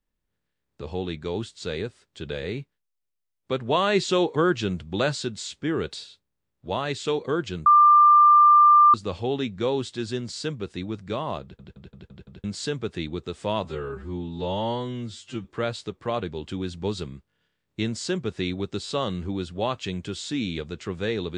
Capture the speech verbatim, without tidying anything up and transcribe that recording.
The Holy Ghost saith today, "But why so urgent, blessed Spirit? Why so urgent?" The Holy Ghost is in sympathy with God, in sympathy with the Father who longs to press the prodigal to his bosom, in sympathy with the Son who is watching to see of the travail of